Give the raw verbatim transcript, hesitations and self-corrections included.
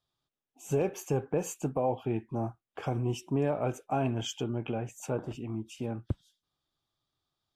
Selbst der beste Bauchredner kann nicht mehr als eine Stimme gleichzeitig imitieren.